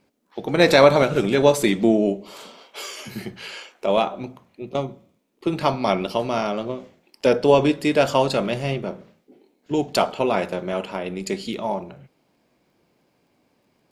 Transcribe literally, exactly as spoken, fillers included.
ผมก็ไม่แน่ใจว่าทำไมเขาถึงเรียกว่าสีบูแต่ว่ามันมันก็เพิ่งทำหมันเขามาแล้วก็แต่ตัวบริติชอะเขาจะไม่ให้แบบรูปจับเท่าไหร่แต่แมวไทยนี่จะขี้อ้อน